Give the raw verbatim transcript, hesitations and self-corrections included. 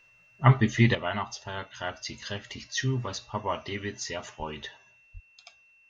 Am Buffet der Weihnachtsfeier greift sie kräftig zu, was Papa David sehr freut.